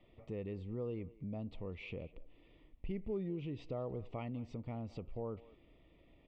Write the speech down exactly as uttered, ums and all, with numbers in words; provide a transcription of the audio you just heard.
is really mentorship. People usually start with finding some kind of support.